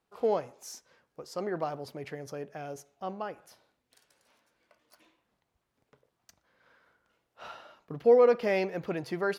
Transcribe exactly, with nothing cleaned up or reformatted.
coins, what some of your Bibles may translate as a mite. But a poor widow came and put in two very